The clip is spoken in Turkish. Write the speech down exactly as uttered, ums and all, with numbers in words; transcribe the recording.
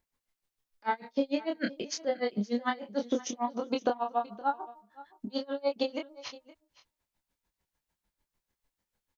Erkeğin, işte, cinayetle suçlandığı bir davada bir araya gelip